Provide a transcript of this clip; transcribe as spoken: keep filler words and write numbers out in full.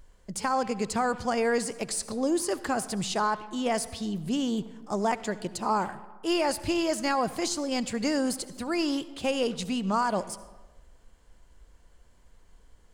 Metallica Guitar Player's exclusive custom shop, E S P V Electric Guitar. E S P has now officially introduced three K H V models.